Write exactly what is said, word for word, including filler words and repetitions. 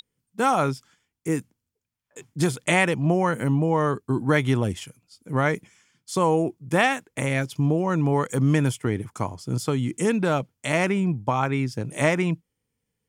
does, it just added more and more regulations, right? So that adds more and more administrative costs. And so you end up adding bodies and adding